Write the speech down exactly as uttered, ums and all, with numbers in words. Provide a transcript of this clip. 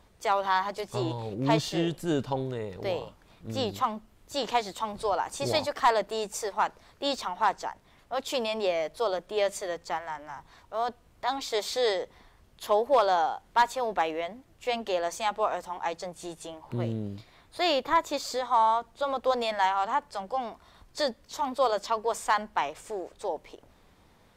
教他，他就自己开始、哦、无师自通哎，对，自己创、嗯、自己开始创作了。七岁就开了第一次画第一场画展，然后去年也做了第二次的展览了。然后当时是筹获了八千五百元，捐给了新加坡儿童癌症基金会。嗯、所以他其实哈、哦、这么多年来哈、哦，他总共制创作了超过三百幅作品。